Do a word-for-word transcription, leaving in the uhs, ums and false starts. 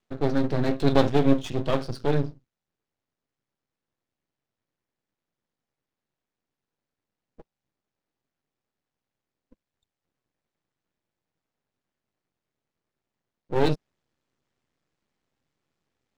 coisa na internet, tu ainda vê muito TikTok, essas coisas? Pois